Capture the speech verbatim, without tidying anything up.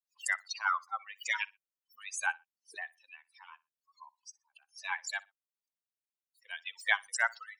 กับชาวอเมริกันบริษัทและธนาคารของสหรัฐได้ครับขณะเดียวกันนะครับบริ